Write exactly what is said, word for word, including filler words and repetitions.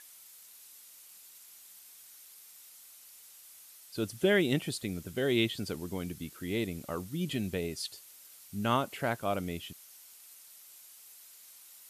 So it's very interesting that the variations that we're going to be creating are region-based, not track automation.